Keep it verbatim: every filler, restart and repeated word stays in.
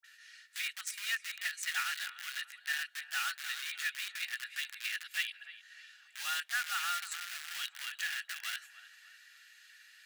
في تصفيات كأس العالم والتي انتهت بالتعادل الإيجابي بهدفين لهدفين. وتابع سمو المواجهة